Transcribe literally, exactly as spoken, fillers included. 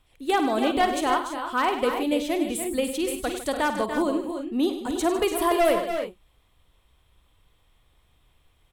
या मॉनिटरच्या हाय डेफिनेशन डिस्प्लेची स्पष्टता बघून मी अचंबित झालोय.